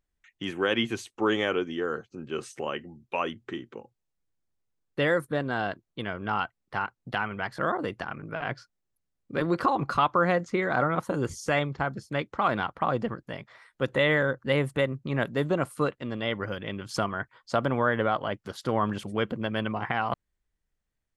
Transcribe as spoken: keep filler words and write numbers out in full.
He's ready to spring out of the earth and just like bite people. There have been, uh, you know, not di- Diamondbacks, or are they Diamondbacks? We call them copperheads here. I don't know if they're the same type of snake. Probably not. Probably a different thing. But they're they've been, you know, they've been afoot in the neighborhood end of summer. So I've been worried about like the storm just whipping them into my house.